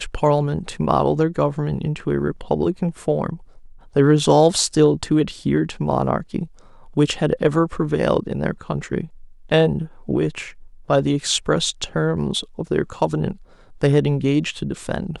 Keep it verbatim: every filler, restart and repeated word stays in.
Parliament to model their government into a republican form, they resolved still to adhere to monarchy, which had ever prevailed in their country, and which, by the express terms of their covenant, they had engaged to defend.